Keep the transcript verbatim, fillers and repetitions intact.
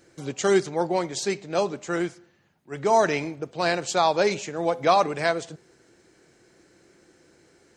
the truth, and we're going to seek to know the truth regarding the plan of salvation, or what God would have us to do.